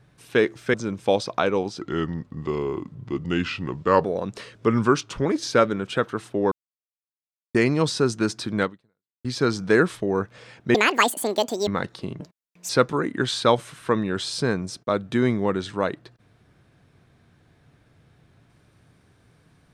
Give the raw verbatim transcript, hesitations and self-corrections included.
fades and false idols in the the nation of Babylon. But in verse twenty-seven of chapter four, Daniel says this to Nebuchadnezzar. He says, "Therefore, may my advice seem good to you, my king. Separate yourself from your sins by doing what is right."